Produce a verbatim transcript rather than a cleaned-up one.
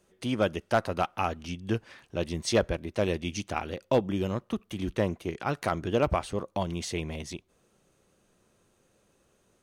direttiva dettata da Agid, l'Agenzia per l'Italia Digitale, obbligano tutti gli utenti al cambio della password ogni sei mesi.